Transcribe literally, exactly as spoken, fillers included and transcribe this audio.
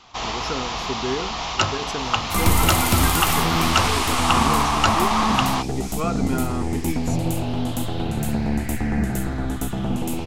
הראש הסודר, ובעצם שנפרד מהמאיץ.